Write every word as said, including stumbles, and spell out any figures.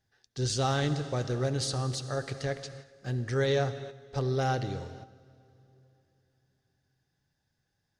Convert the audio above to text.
designed by the Renaissance architect Andrea Palladio.